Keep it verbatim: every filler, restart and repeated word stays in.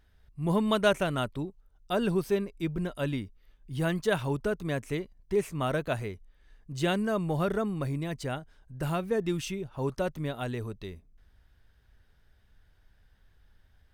मुहम्मदाचा नातू अल हुसेन इब्न अली ह्यांच्या हौतात्म्याचे ते स्मारक आहे, ज्यांना मोहर्रम महिन्याच्या दहाव्या दिवशी हौतात्म्य आले होते.